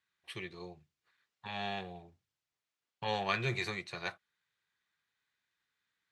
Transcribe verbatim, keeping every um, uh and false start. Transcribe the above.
목소리도. 어. 어 완전 개성 있잖아요.